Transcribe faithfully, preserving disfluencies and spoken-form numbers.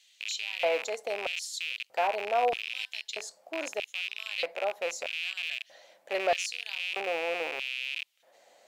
și ale acestei măsuri, care n-au urmat acest curs de formare profesională prin măsura unu unu unu,